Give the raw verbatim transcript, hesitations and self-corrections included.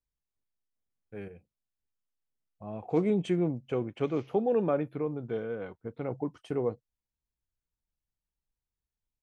예. 아, 거긴 지금 저기 저도 소문은 많이 들었는데 베트남 골프 치러 가.